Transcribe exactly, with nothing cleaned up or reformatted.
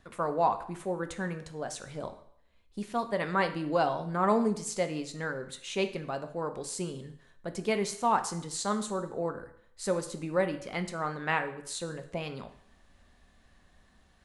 for a walk before returning to Lesser Hill. He felt that it might be well, not only to steady his nerves, shaken by the horrible scene, but to get his thoughts into some sort of order, so as to be ready to enter on the matter with Sir Nathaniel.